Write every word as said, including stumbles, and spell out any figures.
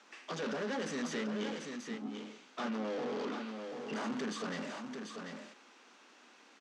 あ、じゃあ誰々先生に先生にあのー、なんていうんですかねなんていうんですかね